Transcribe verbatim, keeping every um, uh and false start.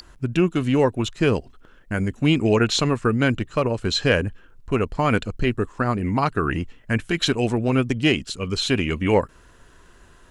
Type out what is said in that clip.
The Duke of York was killed, and the Queen ordered some of her men to cut off his head, put upon it a paper crown in mockery, and fix it over one of the gates of the city of York.